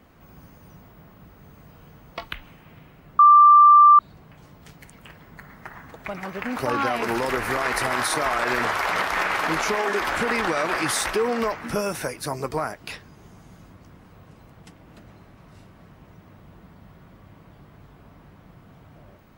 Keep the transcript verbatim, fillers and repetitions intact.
one hundred and five. Played that with a lot of right-hand side and controlled it pretty well. He's still not perfect on the black.